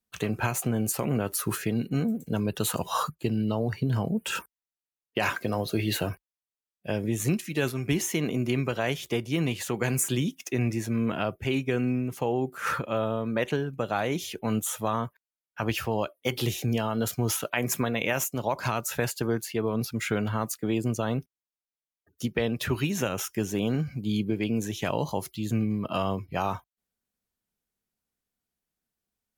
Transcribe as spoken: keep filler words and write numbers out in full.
den passenden Song dazu finden, damit das auch genau hinhaut. Ja, genau, so hieß er. Äh, wir sind wieder so ein bisschen in dem Bereich, der dir nicht so ganz liegt, in diesem äh, Pagan, Folk, äh, Metal-Bereich. Und zwar habe ich vor etlichen Jahren, das muss eins meiner ersten Rock-Harz-Festivals hier bei uns im schönen Harz gewesen sein, die Band Turisas gesehen. Die bewegen sich ja auch auf diesem, äh, ja,